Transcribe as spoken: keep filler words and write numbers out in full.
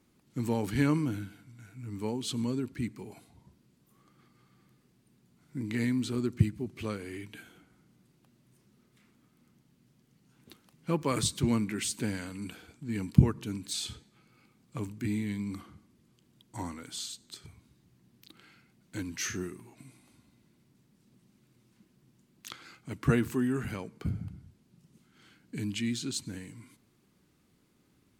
involve him and involve some other people. And games other people played. Help us to understand the importance of being honest and true. I pray for your help. In Jesus' name.